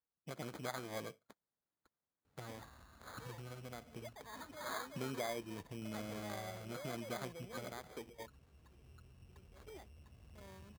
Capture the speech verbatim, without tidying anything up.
لكن في حاجة غلط. مش نلعب كده، بنج عادي، لكن مثلا ده حاجة ممكن نلعب كده.